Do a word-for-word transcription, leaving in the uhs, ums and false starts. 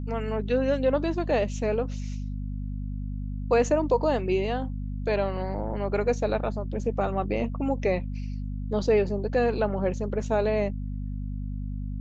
Bueno, yo, yo, yo no pienso que de celos. Puede ser un poco de envidia, pero no, no creo que sea la razón principal. Más bien es como que, no sé, yo siento que la mujer siempre sale